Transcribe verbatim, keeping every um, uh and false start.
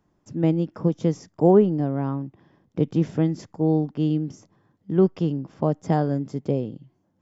many coaches going around the different school games looking for talent today